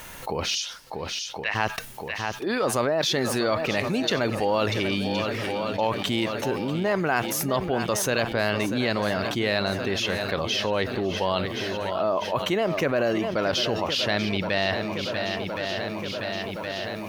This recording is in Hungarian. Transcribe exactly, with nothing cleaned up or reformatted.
Kos, kos, kos. Tehát, kos. Tehát ő az a versenyző, akinek nincsenek balhéi, akit nem látsz naponta szerepelni ilyen-olyan kijelentésekkel a sajtóban, aki nem keveredik bele soha semmibe.